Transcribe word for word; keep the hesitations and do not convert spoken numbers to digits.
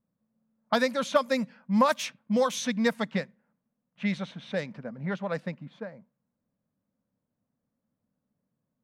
I think there's something much more significant Jesus is saying to them. And here's what I think he's saying.